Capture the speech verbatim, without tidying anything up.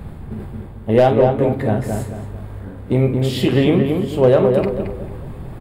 היה לו פנקס עם שירים שהוא היה מתאים.